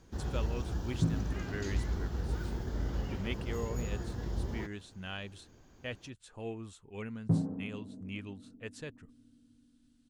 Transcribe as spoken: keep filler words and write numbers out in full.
fellows wish them for various purposes. To make arrowheads, spears, knives, hatchets, hoes, ornaments, nails, needles, et cetera.